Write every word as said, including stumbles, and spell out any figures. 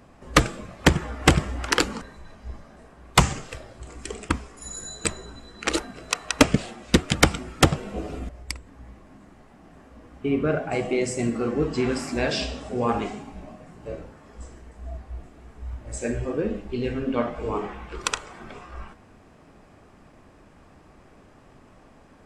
এবার IP assign করব zero slash one এ, assign হবে ইলেভেন ডট ওয়ান।